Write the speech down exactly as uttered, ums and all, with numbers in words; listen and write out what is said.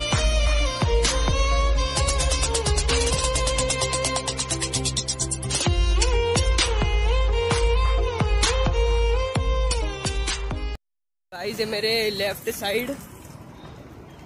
guys ये मेरे left side